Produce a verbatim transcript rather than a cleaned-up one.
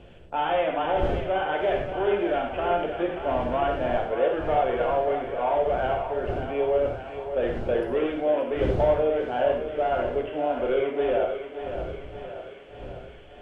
I am. I have I got three that I'm trying to pick from right now, but everybody always, all the outfitters to deal with, they they really want to be a part of it, and I haven't decided which one, but it'll be a